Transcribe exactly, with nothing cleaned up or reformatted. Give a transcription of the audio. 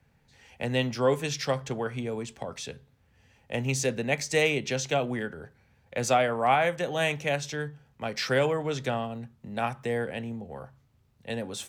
and then drove his truck to where he always parks it. And he said, the next day it just got weirder. As I arrived at Lancaster, my trailer was gone, not there anymore. And it was